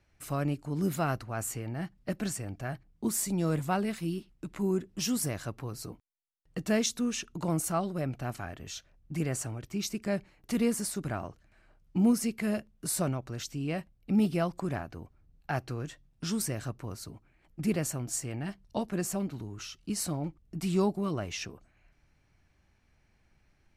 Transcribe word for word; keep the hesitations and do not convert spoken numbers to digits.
fónico levado à cena apresenta O senhor Valéry, por José Raposo. Textos: Gonçalo M. Tavares. Direção artística: Teresa Sobral. Música, sonoplastia: Miguel Curado. Ator: José Raposo. Direção de cena, operação de luz e som: Diogo Aleixo.